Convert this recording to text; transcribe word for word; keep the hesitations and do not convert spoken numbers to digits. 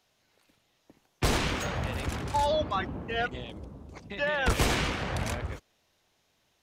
Oh my god! Damn!